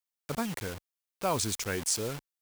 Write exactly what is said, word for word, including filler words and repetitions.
A banker. That was his trade, sir.